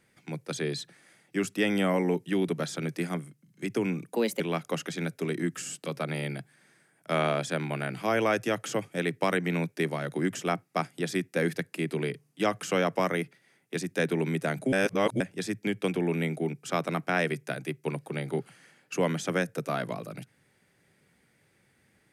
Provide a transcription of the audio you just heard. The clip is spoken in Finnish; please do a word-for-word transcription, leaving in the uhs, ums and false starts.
Mutta siis just jengi on ollut YouTubessa nyt ihan vitun kuistilla, koska sinne tuli yksi tota niin, öö, semmonen highlight-jakso, eli pari minuuttia vaan joku yksi läppä. Ja sitten yhtäkkiä tuli jaksoja pari, ja sitten ei tullut mitään kuuta. Ja sitten nyt on tullut niin kuin saatana päivittäin tippunut, kun niin kuin Suomessa vettä taivaalta nyt.